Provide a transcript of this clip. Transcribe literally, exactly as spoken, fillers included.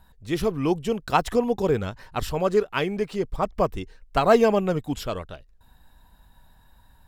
যেসব লোকজন কাজকর্ম করে না আর সমাজের আইন দেখিয়ে ফাঁদ পাতে তারাই আমার নামে কুৎসা রটায়।